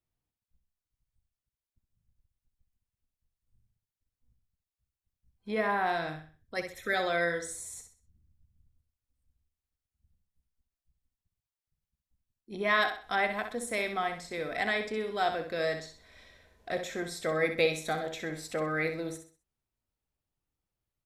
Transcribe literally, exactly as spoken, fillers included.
Yeah, like thrillers. Yeah, I'd have to say mine too. And I do love a good, a true story based on a true story. Loose.